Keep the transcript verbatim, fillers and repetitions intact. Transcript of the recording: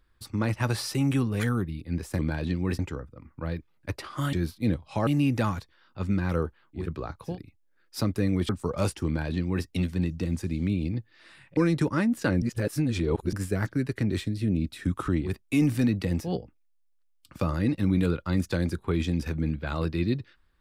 might have a singularity in the same, imagine what is the center of them, right? A time is, you know, hardly dot of matter with a black hole. Something which for us to imagine what does infinite density mean. According to Einstein, these tests is exactly the conditions you need to create with infinite density. Fine, and we know that Einstein's equations have been validated